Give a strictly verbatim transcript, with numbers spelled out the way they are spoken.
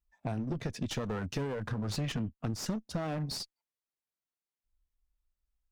and look at each other and carry a conversation. And sometimes